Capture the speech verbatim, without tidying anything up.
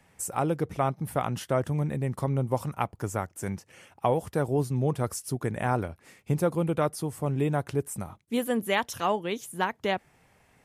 dass alle geplanten Veranstaltungen in den kommenden Wochen abgesagt sind. Auch der Rosenmontagszug in Erle. Hintergründe dazu von Lena Klitzner. Wir sind sehr traurig, sagt der